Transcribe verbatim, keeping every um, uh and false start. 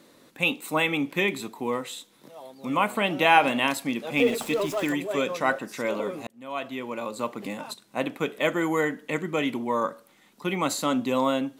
Paint flaming pigs, of course. When my friend Davin asked me to paint his fifty-three foot tractor trailer, I had no idea what I was up against. I had to put everywhere, everybody to work, including my son Dylan,